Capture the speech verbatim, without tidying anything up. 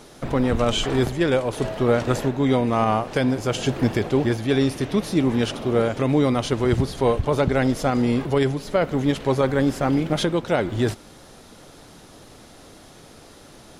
Ponieważ jest wiele osób, które zasługują na ten zaszczytny tytuł. Jest wiele instytucji również, które promują nasze województwo poza granicami województwa, jak również poza granicami naszego kraju. Jest